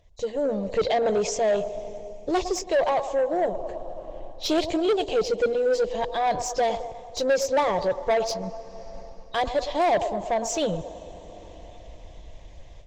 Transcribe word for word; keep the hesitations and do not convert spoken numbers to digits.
To whom could Emily say, "Let us go out for a walk"? She had communicated the news of her aunt's death to Miss Ladd at Brighton, and had heard from Francine.